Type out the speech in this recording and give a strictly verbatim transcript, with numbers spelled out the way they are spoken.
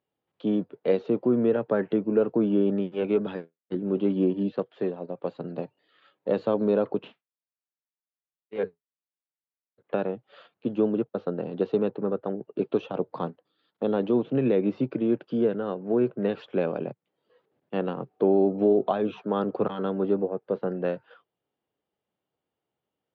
कि ऐसे कोई मेरा पर्टिकुलर कोई ये नहीं है कि भाई मुझे ये ही सबसे ज़्यादा पसंद है। ऐसा मेरा कुछ एक्टर है कि जो मुझे पसंद है। जैसे मैं तुम्हें बताऊँ, एक तो शाहरुख खान, है ना? जो उसने लेगेसी क्रिएट की है ना, वो एक नेक्स्ट लेवल है, है ना? तो वो आयुष्मान खुराना मुझे बहुत पसंद है।